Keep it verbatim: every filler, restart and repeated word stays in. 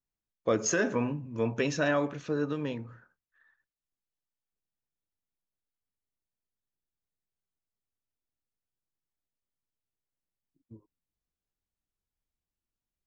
Pode ser? Vamos, vamos pensar em algo para fazer domingo.